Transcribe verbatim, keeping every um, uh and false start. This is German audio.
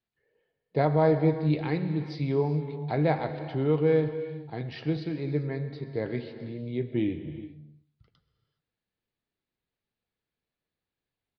Dabei wird die Einbeziehung aller Akteure ein Schlüsselelement der Richtlinie bilden.